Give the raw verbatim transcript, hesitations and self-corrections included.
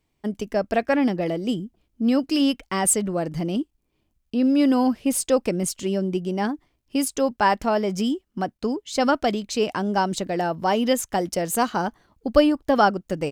ಸೈದ್ಧಾಂತಿಕ ಪ್ರಕರಣಗಳಲ್ಲಿ nucleic acid ವರ್ಧನೆ, ಇಮ್ಯುನೊಹಿಸ್ಟೊಕೆಮಿಸ್ಟ್ರಿಯೊಂದಿಗಿನ ಹಿಸ್ಟೊಪ್ಯಾಥಾಲಜಿ ಮತ್ತು ಶವಪರೀಕ್ಷೆ ಅಂಗಾಂಶಗಳ ವೈರಸ್ ಕಲ್ಚರ್ ಸಹ ಉಪಯುಕ್ತವಾಗುತ್ತದೆ.